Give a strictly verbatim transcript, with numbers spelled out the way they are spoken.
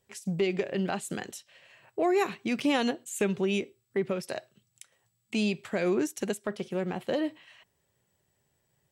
next big investment. Or yeah, you can simply repost it. The pros to this particular method: